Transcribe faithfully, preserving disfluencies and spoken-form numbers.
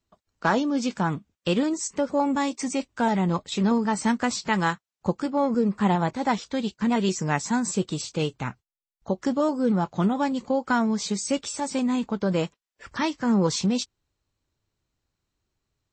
外務次官、エルンスト・フォン・バイツゼッカーらの首脳が参加したが、国防軍からはただ一人カナリスが参席していた。国防軍はこの場に高官を出席させないことで、不快感を示し、